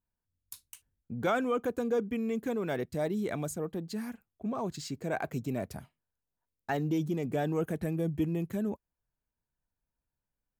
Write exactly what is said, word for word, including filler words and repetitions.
Ganuwar katangar birnin Kano na da tarihi a masarautar jihar, kuma a wace shekara aka gina ta? An dai gina ganuwar katangar birnin Kano